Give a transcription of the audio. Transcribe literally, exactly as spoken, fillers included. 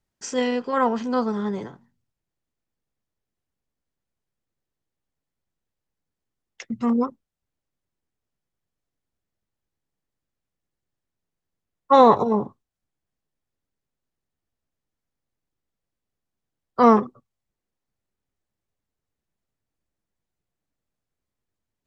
쓸 거라고 생각은 하네, 난. 잠깐만. 어, 어, 어.